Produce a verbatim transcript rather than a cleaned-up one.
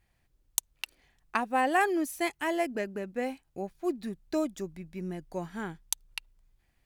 Aʋa la nu sẽ ale gbegbe be wòƒu du to dzo bibi me gɔ̃ hã.